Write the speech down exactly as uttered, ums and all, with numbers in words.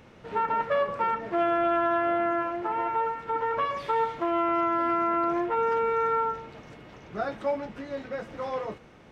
Välkommen till Västerås!